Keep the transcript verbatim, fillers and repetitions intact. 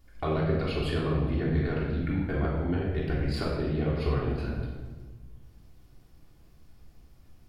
Aldaketa sozial handiak ekarri ditu emakume eta gizateria osoarentzat.